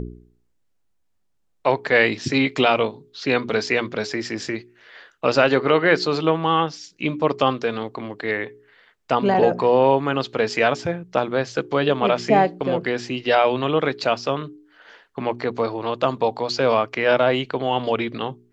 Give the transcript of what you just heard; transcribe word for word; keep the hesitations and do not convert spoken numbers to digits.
Ok, sí, claro, siempre, siempre, sí, sí, sí. O sea, yo creo que eso es lo más importante, ¿no? Como que Claro, tampoco menospreciarse, tal vez se puede llamar así, como exacto. que si ya uno lo rechazan, como que pues uno tampoco se va a quedar ahí como a morir, ¿no?